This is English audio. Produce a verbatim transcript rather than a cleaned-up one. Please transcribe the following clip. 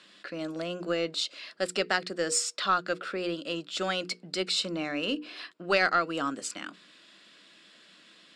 Korean language. Let's get back to this talk of creating a joint dictionary. Where are we on this now?